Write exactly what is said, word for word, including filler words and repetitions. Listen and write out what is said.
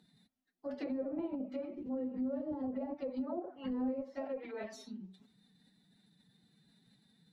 Posteriormente volvió el nombre anterior una vez se arregló el asunto.